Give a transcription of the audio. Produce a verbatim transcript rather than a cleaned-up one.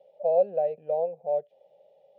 all like long hot